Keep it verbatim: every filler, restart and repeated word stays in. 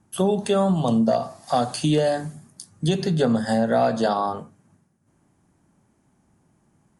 ਸੋ ਕਿਉ ਮੰਦਾ ਆਖੀਐ ਜਿਤੁ ਜਮਹਿ ਰਾਜਾਨ